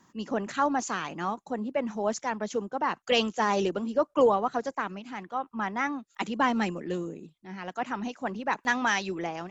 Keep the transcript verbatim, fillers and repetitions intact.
มีคนเข้ามาสายเนาะคนที่เป็นโฮสต์การประชุมก็แบบเกรงใจหรือบางทีก็กลัวว่าเขาจะตามไม่ทันก็มานั่งอธิบายใหม่หมดเลยนะคะแล้วก็ทำให้คนที่แบบนั่งมาอยู่แล้ว